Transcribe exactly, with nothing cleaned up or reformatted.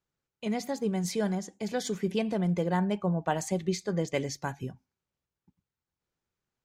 En estas dimensiones es lo suficientemente grande como para ser visto desde el espacio.